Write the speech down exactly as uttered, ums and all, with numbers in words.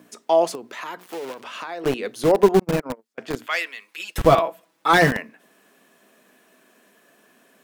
It's also packed full of highly absorbable minerals such as vitamin B twelve, iron,